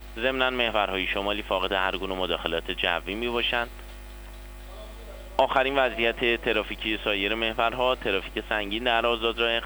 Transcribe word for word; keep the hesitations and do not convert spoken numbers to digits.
ضمناً محورهای شمالی فاقد هر گونه مداخلات جوی می باشند. آخرین وضعیت ترافیکی سایر محورها: ترافیک سنگین در آزاد راه